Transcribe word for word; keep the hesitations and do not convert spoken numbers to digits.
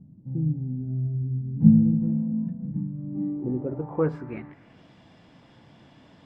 Then you go to the chorus again.